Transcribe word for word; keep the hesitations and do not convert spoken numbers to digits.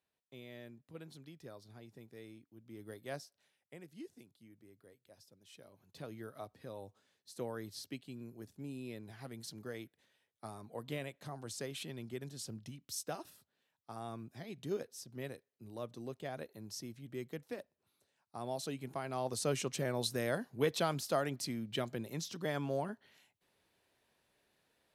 and put in some details on how you think they would be a great guest. And if you think you'd be a great guest on the show and tell your uphill story, speaking with me and having some great um, organic conversation and get into some deep stuff, um, hey, do it. Submit it. I'd love to look at it and see if you'd be a good fit. Um, also, you can find all the social channels there, which I'm starting to jump into Instagram more.